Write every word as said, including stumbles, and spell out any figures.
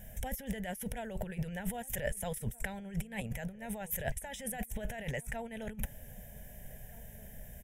Patul de deasupra locului dumneavoastră sau sub scaunul dinaintea dumneavoastră. Să așezați spătarele scaunelor